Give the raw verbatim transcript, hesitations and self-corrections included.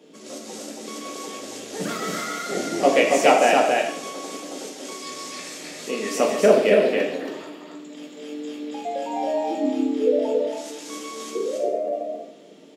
Okay, stop that. Stop that. Getting yourself killed again. again.